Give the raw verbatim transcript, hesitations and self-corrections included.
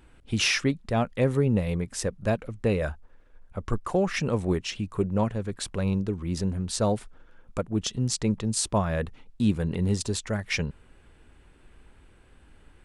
He shrieked out every name except that of Dea, a precaution of which he could not have explained the reason himself, but which instinct inspired even in his distraction.